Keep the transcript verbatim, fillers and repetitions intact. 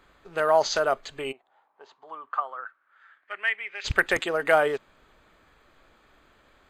they're all set up to be this blue color. But maybe this particular guy is